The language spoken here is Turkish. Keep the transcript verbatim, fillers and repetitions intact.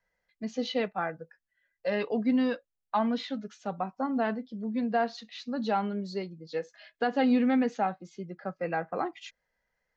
Mesela şey yapardık. E, o günü anlaşırdık sabahtan. Derdik ki bugün ders çıkışında canlı müziğe gideceğiz. Zaten yürüme mesafesiydi kafeler falan.